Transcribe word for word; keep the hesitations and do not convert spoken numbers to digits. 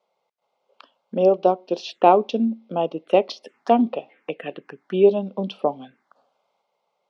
Mail dokter Stouten mei de tekst: Tanke, ik ha de papieren ûntfongen.